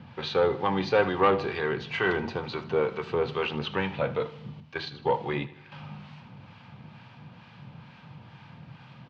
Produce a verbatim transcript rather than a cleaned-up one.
So when we say we wrote it here, it's true in terms of the, the first version of the screenplay, but this is what we